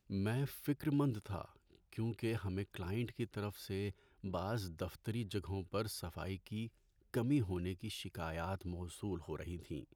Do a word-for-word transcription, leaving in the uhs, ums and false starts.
میں فکر مند تھا کیونکہ ہمیں کلائنٹ کی طرف سے بعض دفتری جگہوں پر صفائی کی کمی ہونے کی شکایات موصول ہو رہی تھیں۔